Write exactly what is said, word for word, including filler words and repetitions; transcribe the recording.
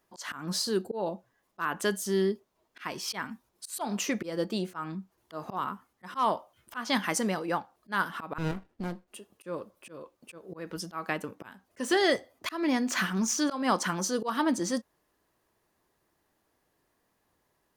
尝试过把这只海象送去别的地方的话，然后发现还是没有用，那好吧，那就就就就我也不知道该怎么办。可是他们连尝试都没有尝试过，他们只是